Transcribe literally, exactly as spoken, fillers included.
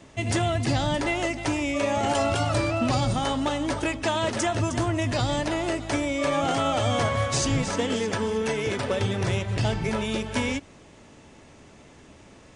जो ध्यान किया महामंत्र का जब गुणगान किया, शीतल हुए पल में अग्नि की